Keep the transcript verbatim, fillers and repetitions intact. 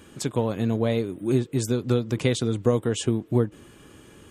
in a way is, is the, the, the case of those brokers who were